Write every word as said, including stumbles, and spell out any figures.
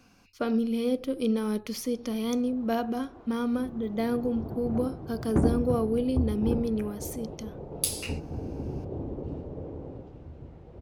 Familia yetu ina watu sita, yaani baba, mama, dadangu mkubwa, kaka zangu wawili na mimi ni wa sita.